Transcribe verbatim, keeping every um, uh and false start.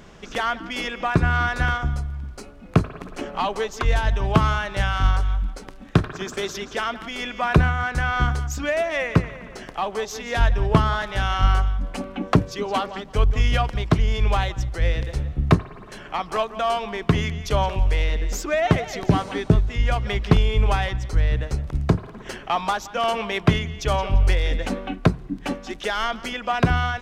You can peel banana. I wish she had the one, yeah. She say she can peel banana. Swear, I wish she had the one, yeah. She want me dirty up me clean white spread. I broke down me big chunk bed. Swear, she want me dirty up me clean white spread. I mash down me big chunk bed. She can't peel banana.